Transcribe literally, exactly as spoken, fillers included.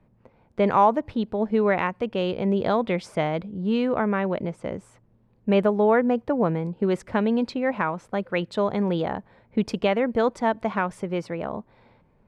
Then all the people who were at the gate and the elders said, "You are my witnesses. May the Lord make the woman who is coming into your house like Rachel and Leah, who together built up the house of Israel.